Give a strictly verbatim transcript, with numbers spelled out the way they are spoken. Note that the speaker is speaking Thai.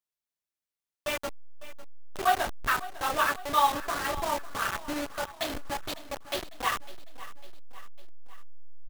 ช่วยแบบขับระวังมองซ้ายมองขวาคือสติสติสติอย่า